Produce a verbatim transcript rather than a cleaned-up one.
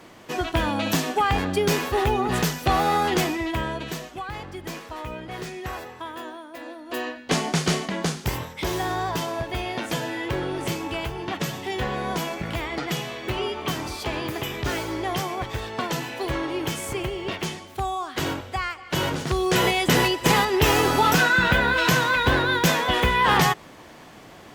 Why do fools fall in love? Why do they fall in love? Love is a losing game. Love can be a shame. I know a fool you see. For that fool is me. Tell me why.